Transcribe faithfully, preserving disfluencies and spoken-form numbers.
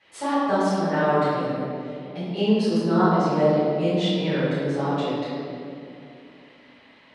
Sat thus for an hour together, and Eames was not as yet an inch nearer to his object.